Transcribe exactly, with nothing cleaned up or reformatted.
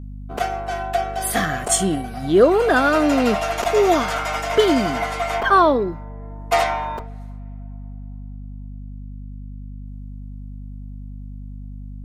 撒去犹能化碧涛。